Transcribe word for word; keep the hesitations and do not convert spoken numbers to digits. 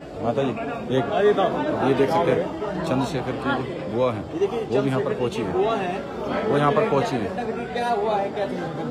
माता जी एक ये देख सकते हैं चंद्रशेखर की बुआ है, वो भी यहाँ पर पहुंची है, वो यहाँ पर पहुंची है।